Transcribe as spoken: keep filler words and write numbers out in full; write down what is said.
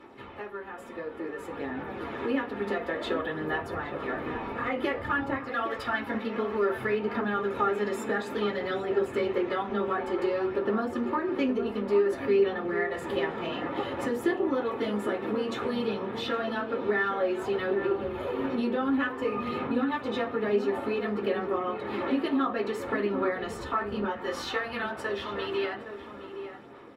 ever has to go through this again. We have to protect our children, and that's why I'm here. I get contacted all the time from people who are afraid to come out of the closet, especially in an illegal state. They don't know what to do, but the most important thing that you can do is create an awareness campaign. So simple little things like retweeting, showing up at rallies, you know, you don't have to you don't have to jeopardize your freedom to get involved. You can help by just spreading awareness, talking about this, sharing it on social media.